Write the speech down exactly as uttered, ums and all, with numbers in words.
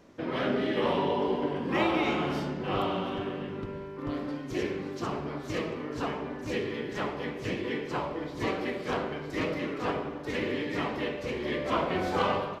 Tick-tock, tick-tock, tick-tock, tick-tock, tick-tock, tick-tock, tick-tock, tick-tock, tick-tock,